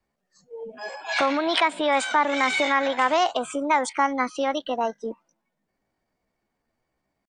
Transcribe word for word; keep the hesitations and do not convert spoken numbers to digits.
Komunikazio esparru nazionalik gabe ezin da euskal naziorik eraiki.